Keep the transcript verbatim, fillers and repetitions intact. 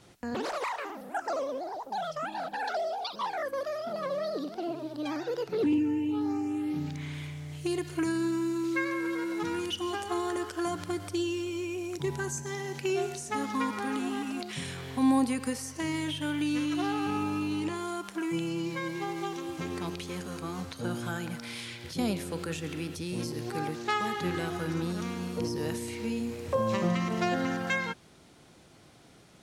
Il pleut, et j'entends le clapotis du bassin qui se remplit. Oh mon Dieu que c'est joli, la pluie. Quand Pierre rentrera, il... tiens, il faut que je lui dise que le toit de la remise a fui.